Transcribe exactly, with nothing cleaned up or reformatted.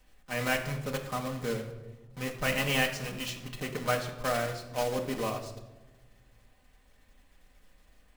I am acting for the common good, and if by any accident you should be taken by surprise, all would be lost.